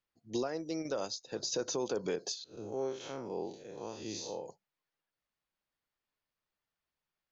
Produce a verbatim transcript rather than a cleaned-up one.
Blinding dust had settled a bit. The boy trembled as he saw.